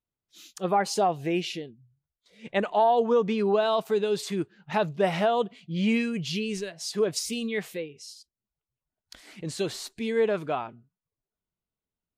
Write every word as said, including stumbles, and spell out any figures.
of our salvation. And all will be well for those who have beheld you, Jesus, who have seen your face. And so, Spirit of God,